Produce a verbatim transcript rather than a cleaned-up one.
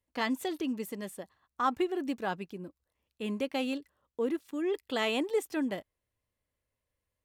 Consulting business അഭിവൃദ്ധി പ്രാപിക്കുന്നു, എൻറെ കയ്യിൽ ഒരു ഫുൾ ക്ലയന്റ് ലിസ്റ്റ് ഉണ്ട്.